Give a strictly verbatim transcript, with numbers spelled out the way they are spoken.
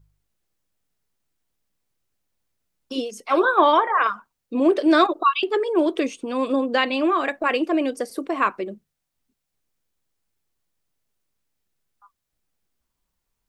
Isso, é uma hora. Muito, não, quarenta minutos. Não, não dá nem uma hora, quarenta minutos, é super rápido.